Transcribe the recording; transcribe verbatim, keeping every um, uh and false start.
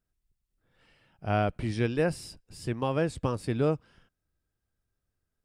Euh, puis je laisse ces mauvaises pensées-là